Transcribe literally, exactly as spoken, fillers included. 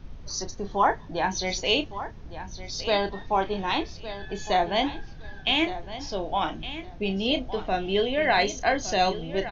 sixty-four. The answer is eight. Square root of forty-nine is seven, and so on. We need to familiarize ourselves with